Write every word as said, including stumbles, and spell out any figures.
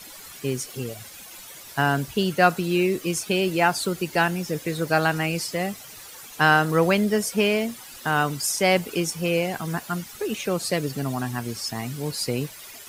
is here. Um, P W is here. Γεια σου, τι κάνεις? Ελπίζω καλά να είσαι. Um, Rawinda's here. Um, Seb is here. I'm, I'm pretty sure Seb is going to want to have his say. We'll see.